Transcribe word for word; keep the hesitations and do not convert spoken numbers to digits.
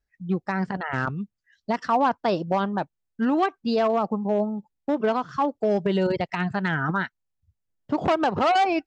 อยู่กลางสนามและเขาอะเตะบอลแบบลวดเดียวอะคุณพงษ์ปุ๊บแล้วก็เข้าโกลไปเลยแต่กลางสนามอะทุกคนแบบเฮ้ย